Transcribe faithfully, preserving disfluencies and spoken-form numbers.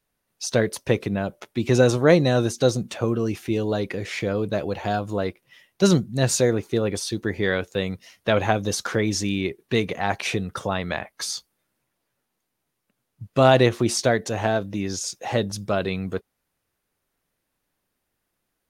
starts picking up, because as of right now, this doesn't totally feel like a show that would have like, doesn't necessarily feel like a superhero thing that would have this crazy big action climax. But if we start to have these heads butting, but